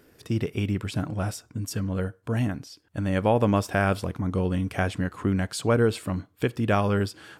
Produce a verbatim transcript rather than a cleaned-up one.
fifty to eighty percent less than similar brands. And they have all the must-haves like Mongolian cashmere crew neck sweaters from fifty dollars,